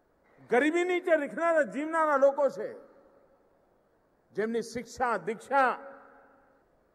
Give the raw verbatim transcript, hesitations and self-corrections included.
ગરીબી નીચે રીખનારા જીવનારા લોકો છે, જેમની શિક્ષા દીક્ષા